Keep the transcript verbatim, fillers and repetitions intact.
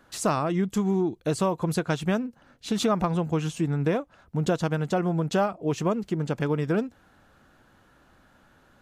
시사 유튜브에서 검색하시면 실시간 방송 보실 수 있는데요. 문자 참여는 짧은 문자 오십 원, 긴 문자 백 원이 드는